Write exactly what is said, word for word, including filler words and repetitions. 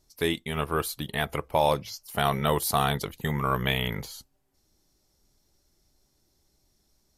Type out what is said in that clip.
State University anthropologists found no signs of human remains.